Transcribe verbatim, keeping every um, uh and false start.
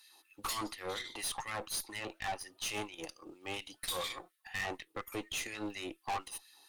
Gunther described Snell as a genial, mediocre, and perpetually on the